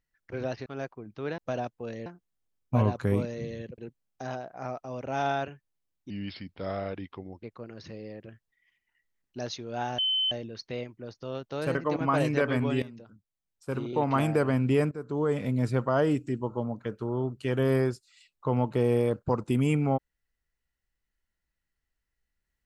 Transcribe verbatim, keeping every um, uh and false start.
relación con la cultura para poder, para Ok, poder a- a- ahorrar y visitar y como que conocer la ciudad, los templos, todo, todo ese ser sitio como me más parece muy bonito. independiente, ser Sí, como más claro. independiente tú en, en ese país, tipo como que tú quieres como que por ti mismo